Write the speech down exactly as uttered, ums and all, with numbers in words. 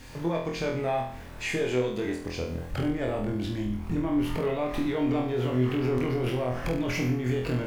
Była potrzebna, świeży oddech jest potrzebny. Premiera bym zmienił. Nie mamy sporo lat i on dla mnie zrobił dużo, dużo zła, podnosząc mi wiekiem.